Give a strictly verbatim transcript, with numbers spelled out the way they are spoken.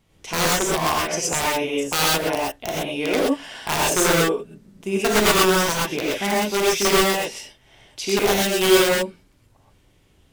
Taxes and Honor Societies are at N A U. Uh, so these are the rules. If you get transferred to it, to N A U,